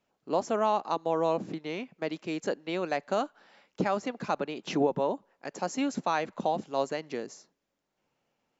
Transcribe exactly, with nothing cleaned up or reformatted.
Loceryl Amorolfine Medicated Nail Lacquer, Calcium Carbonate Chewable, and Tussils five Cough Lozenges.